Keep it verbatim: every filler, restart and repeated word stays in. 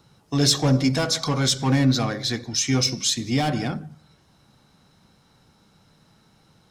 Les quantitats corresponents a l'execució subsidiària